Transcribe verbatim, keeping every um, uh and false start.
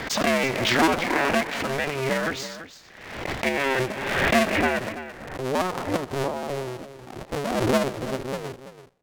a drug addict for many years, and had lots of